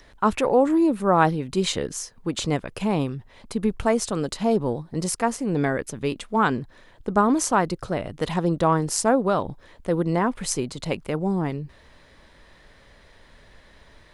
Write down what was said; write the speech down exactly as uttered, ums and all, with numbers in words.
After ordering a variety of dishes, which never came, to be placed on the table and discussing the merits of each one, the Barmecide declared that having dined so well, they would now proceed to take their wine.